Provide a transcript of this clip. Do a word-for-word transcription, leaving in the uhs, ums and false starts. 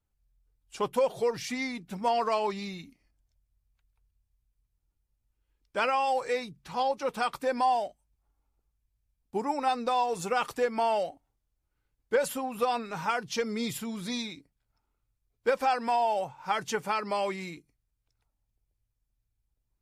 چو تو خورشید ما رایی. درآ ای تاج و تخت ما، برون انداز رخت ما. بسوزان هرچه میسوزی، بفرما هرچه فرمایی.